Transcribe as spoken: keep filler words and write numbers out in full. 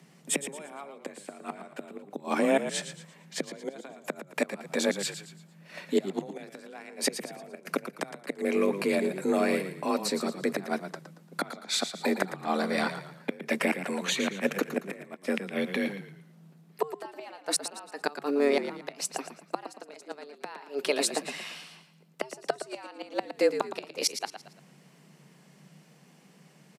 Sen voi halutessaan ajatella lukuohjelmissa. Se voi myös ajatella temaattiseksi. Ja mun mielestä se lähinnä sitä on, että tarkemmin lukien noi otsikot pitävät kakassa niitä olevia kertomuksia, että teemat sieltä löytyy. Puhutaan vielä tuosta lautakaupan myyjän Japeesta, varastamiesnovellin päähenkilöstä. Tässä tosiaan niin löytyy paketista